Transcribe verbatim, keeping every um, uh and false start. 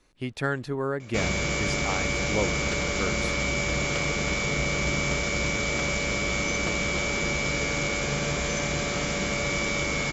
He turned to her again, his eyes glowing into hers.